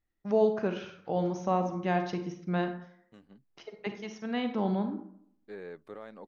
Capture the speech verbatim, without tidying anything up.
Walker olması lazım gerçek ismi. Hı hı. Filmdeki ismi neydi onun? Ee, Brian